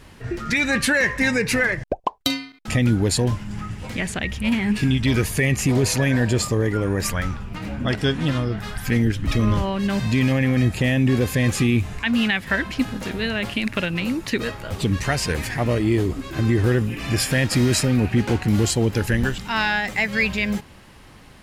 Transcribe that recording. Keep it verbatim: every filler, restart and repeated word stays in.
Do the trick, do the trick. Can you whistle? Yes, I can. Can you do the fancy whistling or just the regular whistling? Like the, you know, the fingers between the... Oh, no. Do you know anyone who can do the fancy... I mean, I've heard people do it. I can't put a name to it, though. It's impressive. How about you? Have you heard of this fancy whistling where people can whistle with their fingers? Uh, every gym